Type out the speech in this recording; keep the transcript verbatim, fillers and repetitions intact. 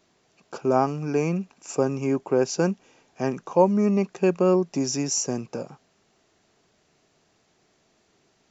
Klang Lane Fernhill Crescent and Communicable Disease Centre